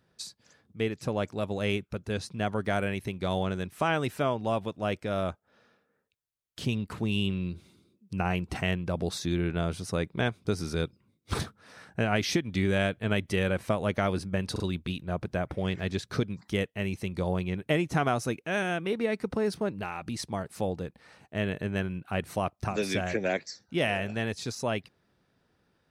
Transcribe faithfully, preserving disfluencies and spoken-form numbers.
made it to like level eight, but just never got anything going. And then finally fell in love with like a king, queen, nine, ten double suited. And I was just like, man, this is it. And I shouldn't do that. And I did. I felt like I was mentally beaten up at that point. I just couldn't get anything going. And anytime I was like, uh, maybe I could play this one. Nah, be smart, fold it. And and then I'd flop top Does set. It connect? Yeah, yeah. And then it's just like,